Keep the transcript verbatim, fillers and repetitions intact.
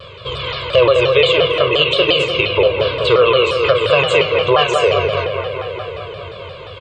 There was a vision from each of these people to release prophetic blessing.